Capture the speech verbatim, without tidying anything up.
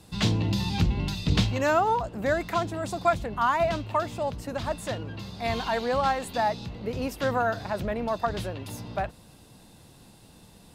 You know, very controversial question. I am partial to the Hudson, and I realize that the East River has many more partisans, but